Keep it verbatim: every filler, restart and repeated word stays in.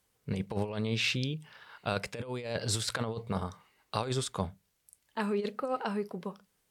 nejpovolanější, kterou je Zuzka Novotná. Ahoj Zuzko. Ahoj Jirko, ahoj Kubo.